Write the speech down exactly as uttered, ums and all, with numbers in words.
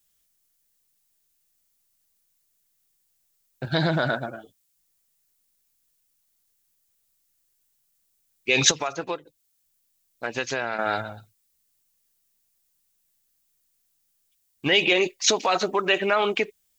Gangs of Wasseypur. अच्छा अच्छा हाँ। नहीं, गैंग्स ऑफ वासेपुर देखना उनके